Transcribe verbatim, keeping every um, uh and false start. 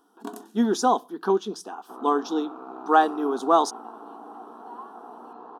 You yourself, your coaching staff, largely brand new as well.